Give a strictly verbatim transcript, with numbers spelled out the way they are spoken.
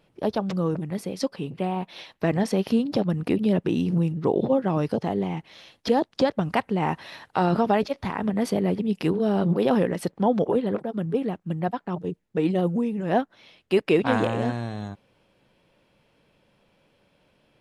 ở trong người mình nó sẽ xuất hiện ra, và nó sẽ khiến cho mình kiểu như là bị nguyền rủa, rồi có thể là chết chết bằng cách là ờ, không phải là chết thải, mà nó sẽ là giống như kiểu ờ, một cái dấu hiệu là xịt máu mũi, là lúc đó mình biết là mình đã bắt đầu bị bị lời nguyền rồi á, kiểu kiểu như vậy á. À,